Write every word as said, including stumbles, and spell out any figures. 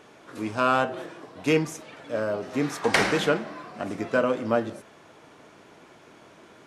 We had games, uh, games competition, and the Gitaro emerged